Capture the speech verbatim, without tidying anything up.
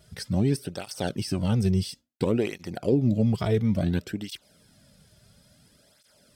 nichts Neues. Du darfst da halt nicht so wahnsinnig dolle in den Augen rumreiben, weil natürlich